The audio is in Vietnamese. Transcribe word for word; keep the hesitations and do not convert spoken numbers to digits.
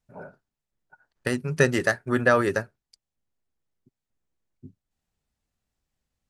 Cái tên gì ta, Windows gì ta?